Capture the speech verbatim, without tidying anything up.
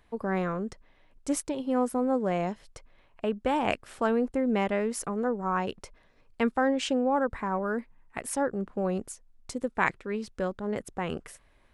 ground, distant hills on the left, a beck flowing through meadows on the right, and furnishing water power at certain points to the factories built on its banks.